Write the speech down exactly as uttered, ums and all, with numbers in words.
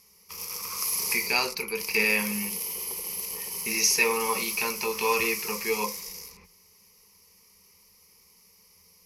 più che altro perché mh, esistevano i cantautori proprio